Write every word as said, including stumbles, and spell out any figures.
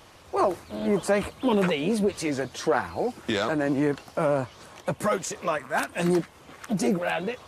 Well, you take one of these, which is a trowel, yeah. and then you uh, approach it like that, and you dig round it,